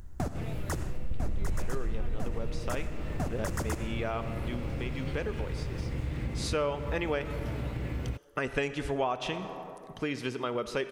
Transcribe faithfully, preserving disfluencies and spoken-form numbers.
do better, or you have another website that maybe um, do, may do better voices. So anyway, I thank you for watching. Please visit my website.